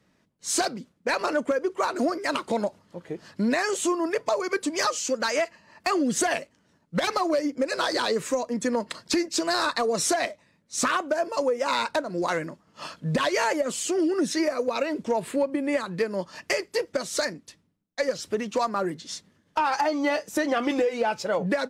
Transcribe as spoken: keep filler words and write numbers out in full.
sabi be ma no kra bi kra ne ho nya na kono okay nanso no nipa we betumi asodaye ehun se be ma we me ne na ya yefro nti no chinchina e wo se sa be ma we ya e na mo ware no daye ye so hunu se ya ware nkrofo bi ne ade no eighty percent e spiritual marriages ah enye se nyame na yi a kire o